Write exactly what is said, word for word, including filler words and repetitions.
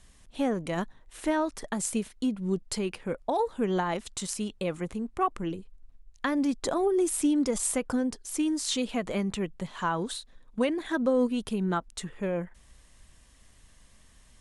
Helga felt as if it would take her all her life to see everything properly. And it only seemed a second since she had entered the house when Haubogi came up to her.